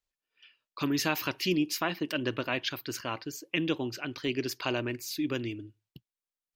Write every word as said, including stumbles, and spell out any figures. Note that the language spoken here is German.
Kommissar Frattini zweifelt an der Bereitschaft des Rates, Änderungsanträge des Parlaments zu übernehmen.